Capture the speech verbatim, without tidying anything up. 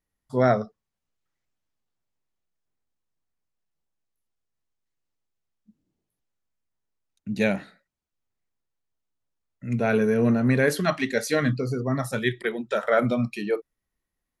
jugado. Ya, dale de una. Mira, es una aplicación, entonces van a salir preguntas random que yo